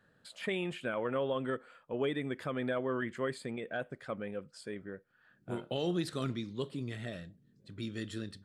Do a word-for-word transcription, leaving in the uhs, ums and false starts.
It's changed now. We're no longer awaiting the coming. Now we're rejoicing at the coming of the Savior. We're uh, always going to be looking ahead to be vigilant, to